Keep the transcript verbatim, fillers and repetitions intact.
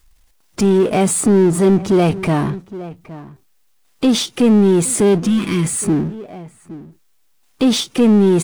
Die Essen sind lecker. Ich genieße die Essen. Ich genieße